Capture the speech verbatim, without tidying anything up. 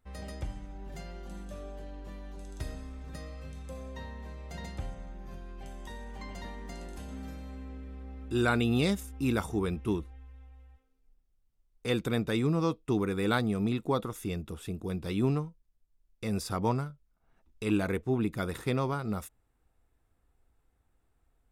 La niñez y la juventud. El treinta y uno de octubre del año mil cuatrocientos cincuenta y uno, en Savona, en la República de Génova, nació